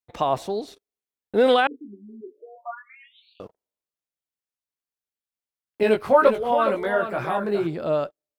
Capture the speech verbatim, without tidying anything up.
apostles, and then last, in a court of law in America, how many uh,